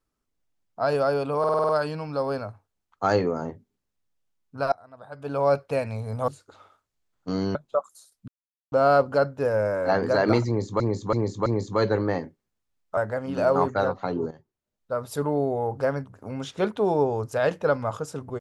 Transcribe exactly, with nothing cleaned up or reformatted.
ايوه ايوه، اللي هو عيونه ملونه. ايوه ايوه. لا انا بحب اللي هو التاني، اللي هو امم. شخص ده بجد. ذا بجد اميزنج سبايدر مان. جميل هو قوي فعلا بجد. حلو يعني. تمثيله جامد، ومشكلته زعلت لما خسر جوين.